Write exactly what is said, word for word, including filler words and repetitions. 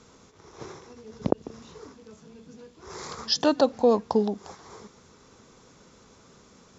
что такое клуб